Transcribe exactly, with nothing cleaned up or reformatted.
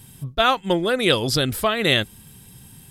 About millennials and finance.